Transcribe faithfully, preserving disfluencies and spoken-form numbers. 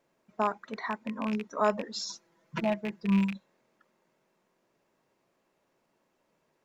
I thought could happen only to others, never to me.